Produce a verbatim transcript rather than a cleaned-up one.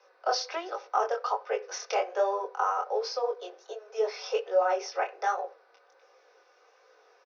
A string of other corporate scandals are also in India headlines right now.